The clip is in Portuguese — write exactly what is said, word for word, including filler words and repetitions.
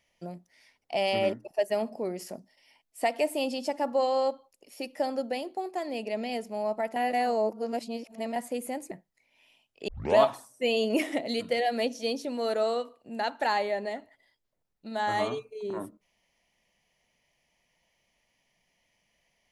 É, ele Uhum. foi fazer um curso. Só que assim, a gente acabou ficando bem em Ponta Negra mesmo. O apartamento era o a gente tinha seiscentos mil. Então, Nossa. sim, literalmente a gente morou na praia, né? Mas Aham. Aham.